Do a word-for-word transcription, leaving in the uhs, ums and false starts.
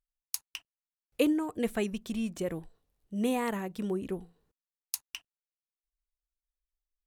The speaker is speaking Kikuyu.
Ĩno nĩ baithikiri njerũ. Nĩ ya rangi mũirũ.